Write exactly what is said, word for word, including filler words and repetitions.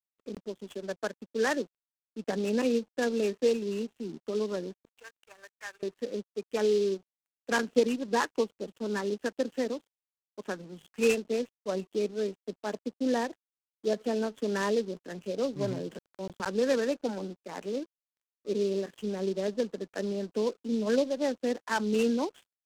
en posesión de particulares. Y también ahí establece Luis y todos los radioescuchas que al, establece, este, que al transferir datos personales a terceros, o sea, de sus clientes, cualquier este, particular, ya sean nacionales o extranjeros, uh-huh. bueno, el responsable debe de comunicarles eh, las finalidades del tratamiento y no lo debe hacer a menos